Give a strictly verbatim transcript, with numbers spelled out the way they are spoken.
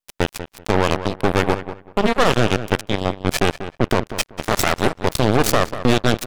towarowi nowego, ponieważ że taki nam się utopia. Zasady, bo to zasady, jednak